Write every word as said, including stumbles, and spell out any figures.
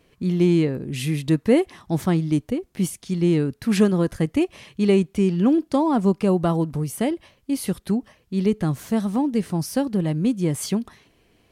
Il est euh, juge de paix, enfin il l'était, puisqu'il est euh, tout jeune retraité. Il a été longtemps avocat au barreau de Bruxelles et surtout, il est un fervent défenseur de la médiation.